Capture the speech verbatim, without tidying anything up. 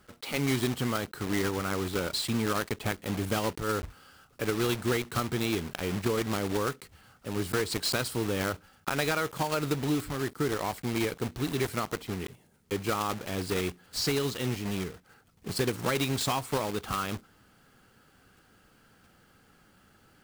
ten years into my career when I was a senior architect and developer at a really great company, and I enjoyed my work and was very successful there. And I got a call out of the blue from a recruiter offering me a completely different opportunity, a job as a sales engineer. Instead of writing software all the time,